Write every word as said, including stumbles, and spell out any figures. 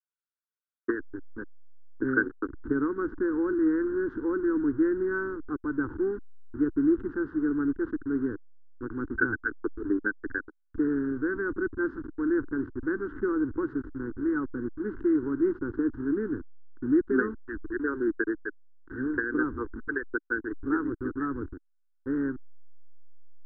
Χαιρόμαστε όλοι οι Έλληνες, όλη η ομογένεια απανταχού για την νίκη σας στις γερμανικές εκλογές. Πραγματικά. Και βέβαια πρέπει να είστε πολύ ευχαριστημένος και ο αδελφός σας στην Αγγλία, ο Περικλής, και οι γονείς σας, έτσι δεν είναι? Στην Ήπειρο. Ναι, είναι ο Περικλής. Μπράβο, μπράβο, μπράβο.